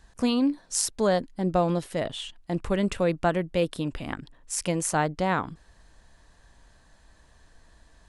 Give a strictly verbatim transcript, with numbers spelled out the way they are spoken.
Clean, split, and bone the fish, and put into a buttered baking pan, skin side down.